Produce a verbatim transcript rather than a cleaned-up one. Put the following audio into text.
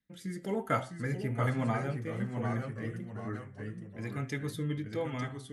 preciso colocar. Mas aqui, uma limonada não tem, limonada não tem, tem, mas é que eu não tenho costume de tomar.